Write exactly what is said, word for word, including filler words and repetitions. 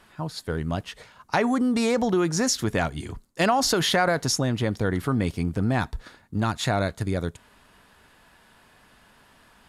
house very much. I wouldn't be able to exist without you. And also shout out to Slam Jam thirty for making the map. Not shout out to the other...